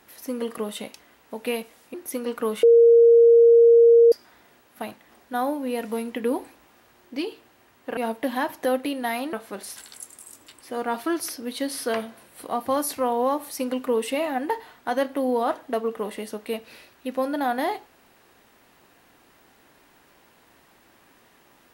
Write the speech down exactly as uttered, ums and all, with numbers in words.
single crochet. Okay, single crochet. Fine. Now we are going to do the, you have to have thirty-nine ruffles. So ruffles, which is uh, a first row of single crochet and other two are double crochets. Okay, இப்போ வந்து நான்